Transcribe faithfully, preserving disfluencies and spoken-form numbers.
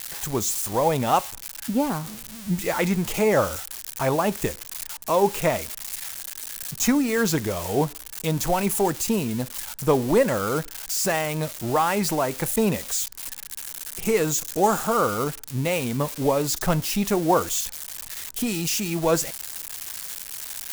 was throwing up? Yeah. I didn't care. I liked it. Okay. Two years ago, in twenty fourteen, the winner sang Rise Like a Phoenix. His or her name was Conchita Wurst. He, she was